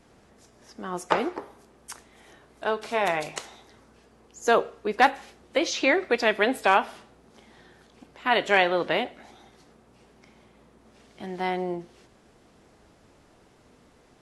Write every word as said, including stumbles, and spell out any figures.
Smells good. Okay, so we've got fish here, which I've rinsed off. I've had it dry a little bit. And then